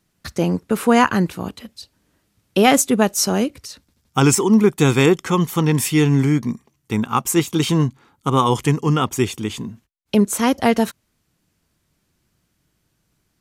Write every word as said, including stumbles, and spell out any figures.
Denkt, bevor er antwortet. Er ist überzeugt: Alles Unglück der Welt kommt von den vielen Lügen, den absichtlichen, aber auch den unabsichtlichen. Im Zeitalter